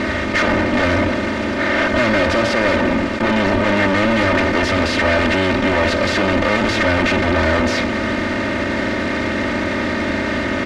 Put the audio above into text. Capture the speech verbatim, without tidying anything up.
And it's also like when, you, when you're naming the object based on the strategy, you are assuming A, the strategy, the nodes,